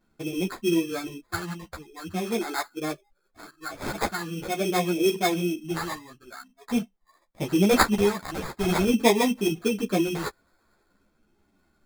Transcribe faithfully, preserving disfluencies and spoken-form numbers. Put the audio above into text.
the next period yani seven hundred to one thousand, and after that uh, like six thousand, seven thousand, eight thousand, this one was the learn. Okay. So in the next video, I'll explain any problem, feel free to comment.